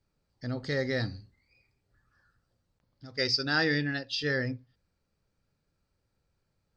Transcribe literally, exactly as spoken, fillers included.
and OK again. Okay, so now your internet's sharing.